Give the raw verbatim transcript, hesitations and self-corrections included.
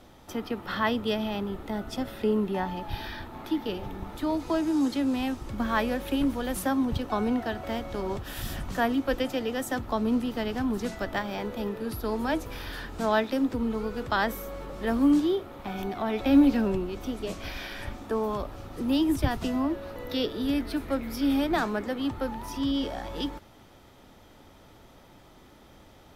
अच्छा अच्छा भाई दिया है, अनीता अच्छा फ्रेंड दिया है। ठीक है, जो कोई भी मुझे मैं भाई और फ्रेंड बोला सब मुझे कमेंट करता है, तो कल ही पता चलेगा, सब कमेंट भी करेगा, मुझे पता है। And thank you so much. मैं ऑल टाइम तुम लोगों के पास रहूँगी एंड ऑल टाइम ही रहूँगी। ठीक है, तो नेक्स्ट जाती हूँ कि ये जो पबजी है ना, मतलब ये पबजी एक